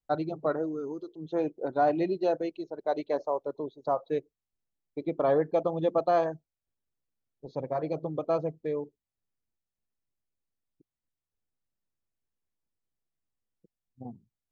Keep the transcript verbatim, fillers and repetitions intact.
सरकारी में पढ़े हुए हो तो तुमसे राय ले ली जाए भाई कि सरकारी कैसा होता है, तो उस हिसाब से, क्योंकि प्राइवेट का तो मुझे पता है, तो सरकारी का तुम बता सकते हो। हम्म।